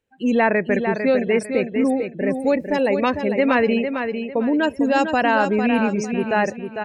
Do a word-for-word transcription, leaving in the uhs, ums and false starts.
Y la repercusión de este club refuerza la imagen de Madrid como una ciudad para vivir y disfrutar.